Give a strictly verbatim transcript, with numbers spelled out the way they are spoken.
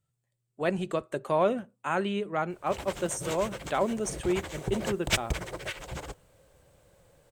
When he got the call, Ali ran out of the store, down the street and into the car.